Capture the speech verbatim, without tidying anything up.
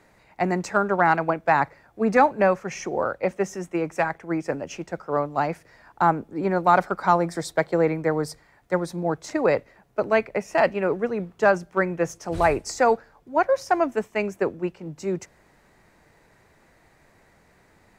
and then turned around and went back. We don't know for sure if this is the exact reason that she took her own life. Um, you know, a lot of her colleagues are speculating there was there was more to it. But like I said, you know, it really does bring this to light. So what are some of the things that we can do to